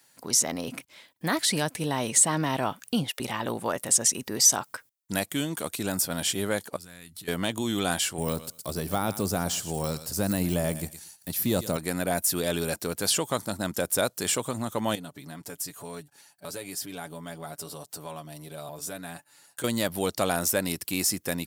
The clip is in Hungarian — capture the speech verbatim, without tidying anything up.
zenék. Náksi Attiláék számára inspiráló volt ez az időszak. Nekünk a kilencvenes évek az egy megújulás volt, az egy változás volt, zeneileg, egy fiatal generáció előretölt. Ez sokaknak nem tetszett, és sokaknak a mai napig nem tetszik, hogy az egész világon megváltozott valamennyire a zene. Könnyebb volt talán zenét készíteni,